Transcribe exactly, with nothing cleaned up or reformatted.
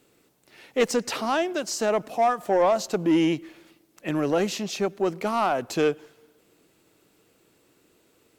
It's a time that's set apart for us to be in relationship with God, to